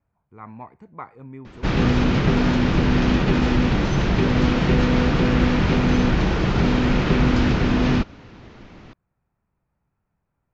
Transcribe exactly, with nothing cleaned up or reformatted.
làm mọi thất bại âm mưu chống